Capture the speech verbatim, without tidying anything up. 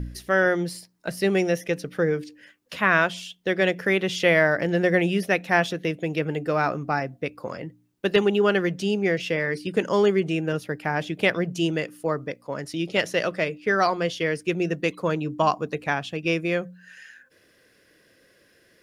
firms, assuming this gets approved, cash, they're going to create a share, and then they're going to use that cash that they've been given to go out and buy Bitcoin. But then when you want to redeem your shares, you can only redeem those for cash. You can't redeem it for Bitcoin. So you can't say, okay, here are all my shares. Give me the Bitcoin you bought with the cash I gave you.